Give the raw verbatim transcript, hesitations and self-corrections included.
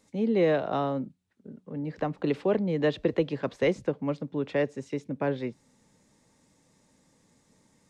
Или а, у них там в Калифорнии даже при таких обстоятельствах можно, получается, сесть на пожизненно.